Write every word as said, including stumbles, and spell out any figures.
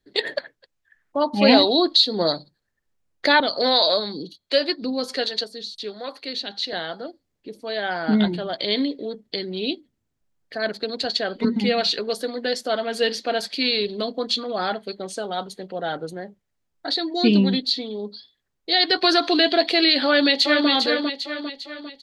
Qual foi a É? última? Cara, um- um, teve duas que a gente assistiu. Uma eu fiquei chateada, que foi a, Hum, aquela N U N I. Cara, eu fiquei muito chateada, porque eu, uhum. ach, eu gostei muito da história, mas eles parece que não continuaram, foi cancelado as temporadas, né? Achei muito Sim. bonitinho. E aí depois eu pulei para aquele How I Met Your Mother.